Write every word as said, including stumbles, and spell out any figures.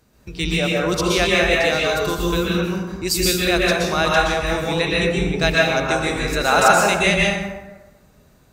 के लिए अप्रोच किया गया है। दोस्तों फिल्म इस फिल्म में अक्षय कुमार जो है वो विलेन की भूमिका निभाते हुए नजर आ सकते हैं।